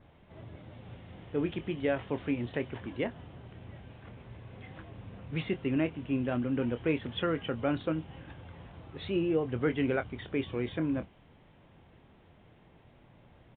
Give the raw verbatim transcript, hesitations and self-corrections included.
the Wikipedia for Free Encyclopedia. Visit the United Kingdom, London, the place of Sir Richard Branson, the C E O of the Virgin Galactic Space Tourism,